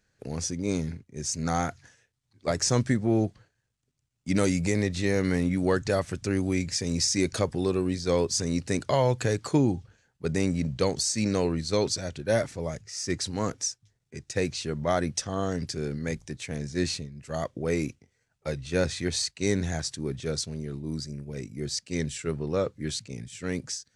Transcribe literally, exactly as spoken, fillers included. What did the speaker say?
once again, it's not like some people, you know, you get in the gym and you worked out for three weeks and you see a couple little results and you think, oh, okay, cool. But then you don't see no results after that for like six months. It takes your body time to make the transition, drop weight, adjust. Your skin has to adjust when you're losing weight. Your skin shrivel up, your skin shrinks,